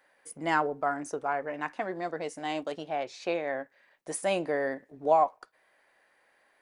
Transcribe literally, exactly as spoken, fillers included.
now a burn survivor, and I can't remember his name, but he had Cher, the singer, walk